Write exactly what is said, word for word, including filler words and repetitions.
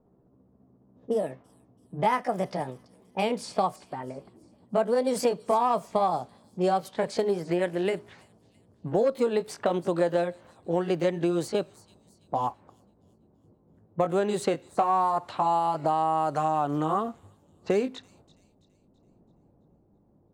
Ear, back of the tongue, and soft palate. But when you say pa, fa, the obstruction is near the lip. Both your lips come together, only then do you say pa. But when you say ta, tha, da, dha, na, say it.